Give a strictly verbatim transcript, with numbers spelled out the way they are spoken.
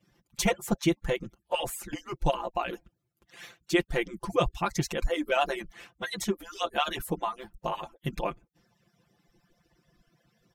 Tænd for jetpacken og flyve på arbejde. Jetpacken kunne være praktisk at have i hverdagen, men indtil videre er det for mange bare en drøm.